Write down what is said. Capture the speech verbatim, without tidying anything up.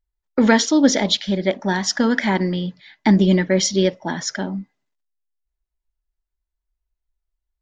Russell was educated at Glasgow Academy and the University of Glasgow.